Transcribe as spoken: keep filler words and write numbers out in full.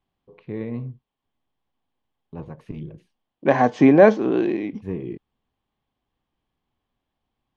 Ok. Las axilas. Las axilas, uy, Sí.